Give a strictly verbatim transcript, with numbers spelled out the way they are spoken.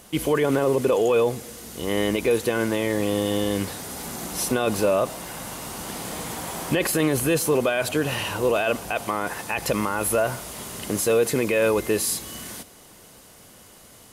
E forty on that, a little bit of oil, and it goes down in there and snugs up. Next thing is this little bastard, a little atomizer, and so it's going to go with this